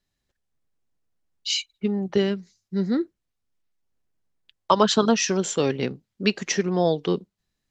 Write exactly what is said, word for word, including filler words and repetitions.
Şimdi hı hı. Ama sana şunu söyleyeyim. Bir küçülme oldu.